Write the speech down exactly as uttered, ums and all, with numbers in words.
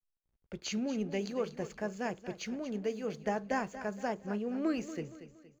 Почему не даешь досказать? Почему не даешь да-да сказать мою мысль?